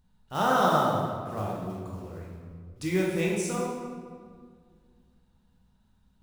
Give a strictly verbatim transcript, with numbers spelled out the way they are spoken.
Ah, cried Blue coloring. Do you think so?